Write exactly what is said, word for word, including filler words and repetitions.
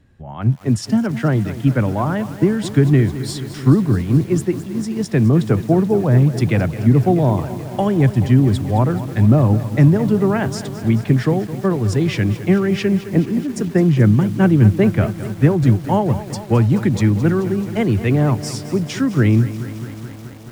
Instead of trying to keep it alive, there's good news. TruGreen is the easiest and most affordable way to get a beautiful lawn. All you have to do is water and mow, and they'll do the rest. Weed control, fertilization, aeration, and even some things you might not even think of. They'll do all of it, while you could do literally anything else. With TruGreen,